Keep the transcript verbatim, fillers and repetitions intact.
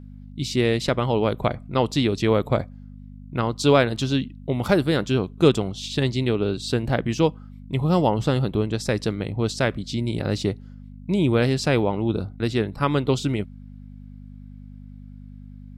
一些下班后的外快，那我自己有接外快，然后之外呢，就是我们开始分享，就是有各种现金流的生态，比如说你会看网络上有很多人在晒正美或者晒比基尼啊那些，你以为那些晒网络的那些人，他们都是免